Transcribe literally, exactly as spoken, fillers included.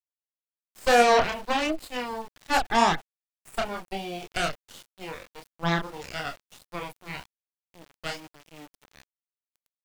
So I'm going to cut off some of the edge here, this rabbly edge, that is not bang the hands with it.